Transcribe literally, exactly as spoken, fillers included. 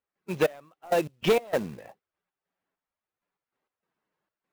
them again.